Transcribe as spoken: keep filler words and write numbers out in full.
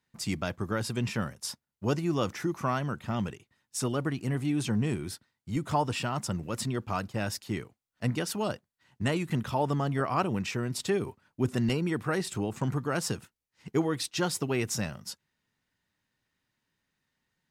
To you by Progressive Insurance. Whether you love true crime or comedy, celebrity interviews or news, you call the shots on what's in your podcast queue. And guess what? Now you can call them on your auto insurance too with the Name Your Price tool from Progressive. It works just the way it sounds.